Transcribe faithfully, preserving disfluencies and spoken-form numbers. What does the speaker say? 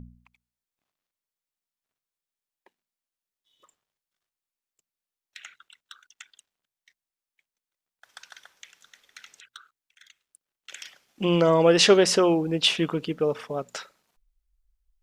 Não, mas deixa eu ver se eu identifico aqui pela foto.